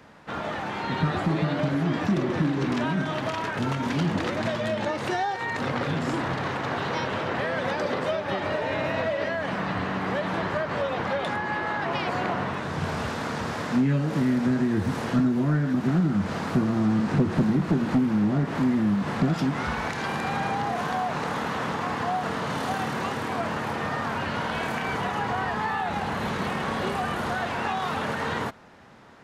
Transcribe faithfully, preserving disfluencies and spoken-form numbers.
Neil, and that is Anawara Magana from Costa Mesa being right in second.